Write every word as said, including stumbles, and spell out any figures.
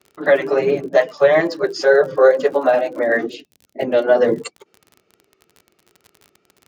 critically, that Clarence would serve for a diplomatic marriage and none other.